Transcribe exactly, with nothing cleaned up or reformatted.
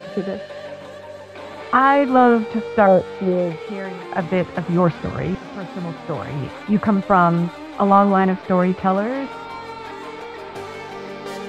to this. I'd love to start with hearing a bit of your story, personal story. You come from a long line of storytellers.